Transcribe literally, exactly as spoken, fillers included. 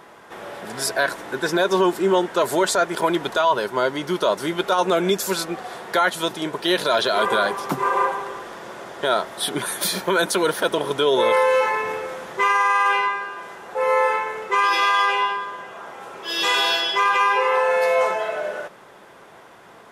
Dit is echt, het is net alsof iemand daarvoor staat die gewoon niet betaald heeft. Maar wie doet dat? Wie betaalt nou niet voor zijn kaartje dat hij een parkeergarage uitrijdt? Ja, mensen worden vet ongeduldig.